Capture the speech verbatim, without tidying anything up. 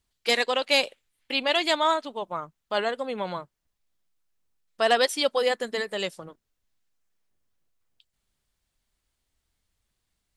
Que recuerdo que primero llamaba a tu papá para hablar con mi mamá, para ver si yo podía atender el teléfono.